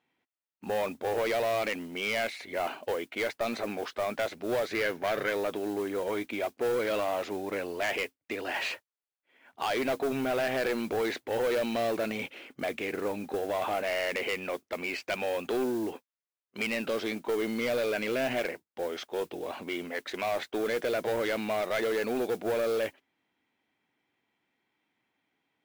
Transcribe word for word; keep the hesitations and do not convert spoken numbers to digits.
Mä oon pohjalainen mies ja oikeastansa musta on tässä vuosien varrella tullut jo oikea pohjalaasuuden lähettiläs. Aina kun mä lähden pois Pohjanmaalta, niin mä kerron kovahan ääneen, että mistä mä oon tullut. Minen tosin kovin mielelläni lähde pois kotua. Viimeksi mä astuun Etelä-Pohjanmaan rajojen ulkopuolelle